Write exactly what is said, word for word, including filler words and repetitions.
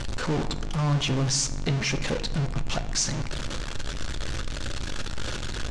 called arduous, intricate and perplexing.